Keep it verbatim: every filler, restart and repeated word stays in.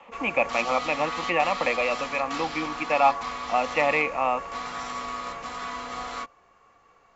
कुछ नहीं कर पाएंगे, हमें अपना घर छोड़ के जाना पड़ेगा, या तो फिर हम लोग भी उनकी तरह चेहरे